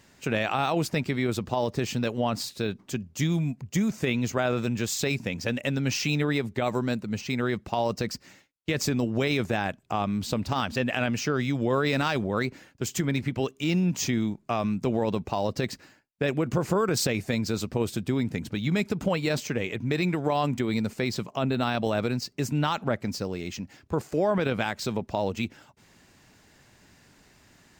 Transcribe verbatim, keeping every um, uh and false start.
Today, I always think of you as a politician that wants to to do do things rather than just say things. And and the machinery of government, the machinery of politics gets in the way of that um, sometimes. And, and I'm sure you worry and I worry. There's too many people into um, the world of politics that would prefer to say things as opposed to doing things. But you make the point yesterday, admitting to wrongdoing in the face of undeniable evidence is not reconciliation. Performative acts of apology